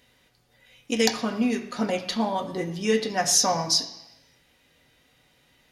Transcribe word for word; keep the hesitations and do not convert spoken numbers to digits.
Il est connu comme étant le lieu de naissance